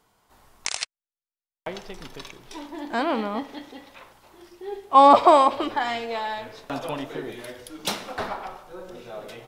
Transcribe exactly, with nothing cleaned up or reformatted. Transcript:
Why are you taking pictures? I don't know. Oh my gosh. I'm twenty-three.